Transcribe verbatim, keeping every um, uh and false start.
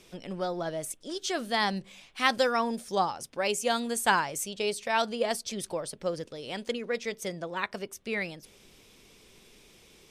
and Will Levis. Each of them had their own flaws. Bryce Young, the size. C J Stroud, the S two score, supposedly. Anthony Richardson, the lack of experience.